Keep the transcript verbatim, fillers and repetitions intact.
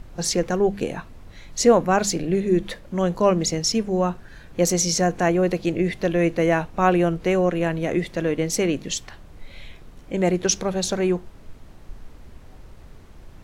sieltä lukea. Se on varsin lyhyt, noin kolmisen sivua, ja se sisältää joitakin yhtälöitä ja paljon teorian ja yhtälöiden selitystä. Emeritusprofessori Jukka